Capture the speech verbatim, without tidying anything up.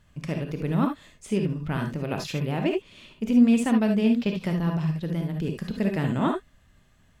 කරලා තිබෙනවා සියලුම ප්‍රාන්තවල ඕස්ට්‍රේලියාවේ. ඉතින් මේ සම්බන්ධයෙන් කෙටි කතා බහකට දැන් අපි එකතු කරගන්නවා.